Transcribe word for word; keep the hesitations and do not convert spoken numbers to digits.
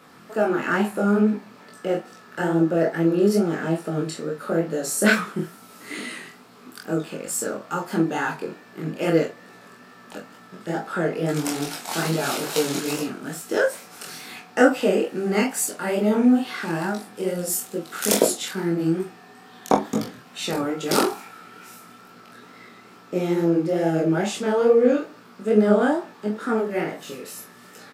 On my iPhone, it, um, but I'm using my iPhone to record this, so okay, so I'll come back and, and edit that part in and find out what the ingredient list is. Okay, next item we have is the Prince Charming shower gel. And uh, marshmallow root, vanilla, and pomegranate juice.